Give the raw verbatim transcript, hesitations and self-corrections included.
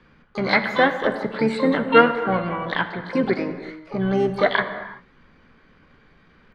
An excess of secretion of growth hormone after puberty can lead to